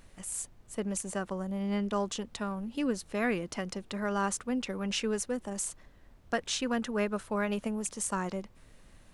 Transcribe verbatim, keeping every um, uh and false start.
"Yes," said Missus Evelyn in an indulgent tone. "He was very attentive to her last winter when she was with us, but she went away before anything was decided.